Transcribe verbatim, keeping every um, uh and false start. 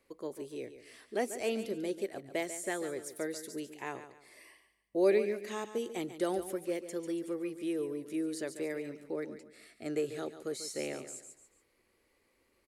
Look over here. Let's aim to make it a bestseller its first week out. Order your copy and don't forget to leave a review. Reviews are very important and they help push sales.